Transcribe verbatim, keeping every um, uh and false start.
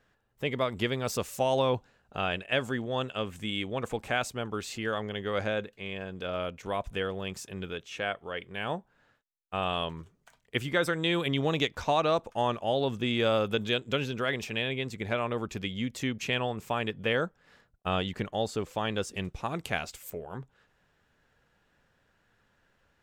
think about giving us a follow. Uh, and every one of the wonderful cast members here, I'm going to go ahead and uh, drop their links into the chat right now. Um, if you guys are new and you want to get caught up on all of the uh, the Dungeons and Dragons shenanigans, you can head on over to the YouTube channel and find it there. Uh, you can also find us in podcast form.